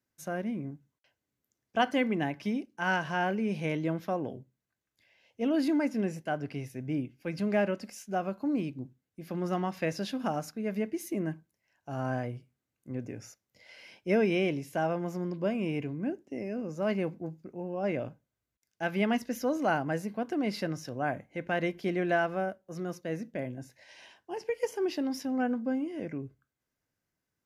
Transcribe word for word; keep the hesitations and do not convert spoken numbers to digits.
passarinho. Para terminar aqui, a Halle Hellion falou: elogio mais inusitado que recebi foi de um garoto que estudava comigo, e fomos a uma festa churrasco e havia piscina. Ai, meu Deus. Eu e ele estávamos no banheiro. Meu Deus, olha, o, o, olha, ó. Havia mais pessoas lá, mas enquanto eu mexia no celular, reparei que ele olhava os meus pés e pernas. Mas por que você está mexendo no celular no banheiro?